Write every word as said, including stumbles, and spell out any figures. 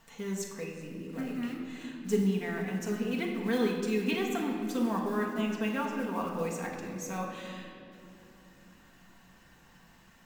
his crazy like mm-hmm. demeanor, and so he didn't really do. He did some some more horror things, but he also did a lot of voice acting. So